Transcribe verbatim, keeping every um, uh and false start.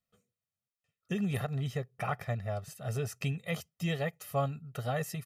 irgendwie hatten wir hier gar keinen Herbst. Also es ging echt direkt von dreißig,